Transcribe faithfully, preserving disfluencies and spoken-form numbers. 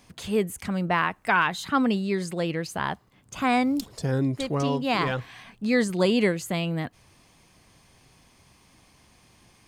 kids coming back. Gosh, how many years later, Seth? ten? ten, fifteen, twelve, yeah. yeah. Years later saying that